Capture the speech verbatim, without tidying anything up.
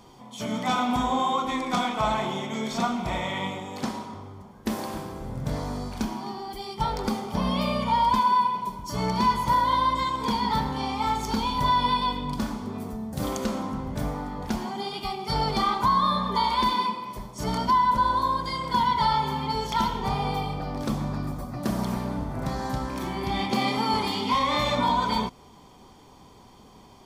주가 모든 걸 다 이루셨네. 우리 걷는 길에 주의 사랑들 함께 하시네. 우리겐 두려움 없네. 주가 모든 걸 다 이루셨네. 그에게 우리의 모든